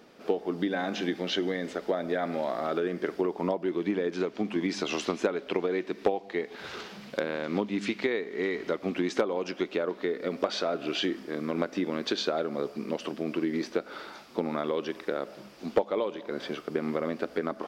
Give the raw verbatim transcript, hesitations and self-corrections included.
poco il bilancio, di conseguenza qua andiamo ad adempiere quello con obbligo di legge. Dal punto di vista sostanziale troverete poche eh, modifiche e dal punto di vista logico è chiaro che è un passaggio sì, normativo necessario, ma dal nostro punto di vista con una logica, un poca logica, nel senso che abbiamo veramente appena approvato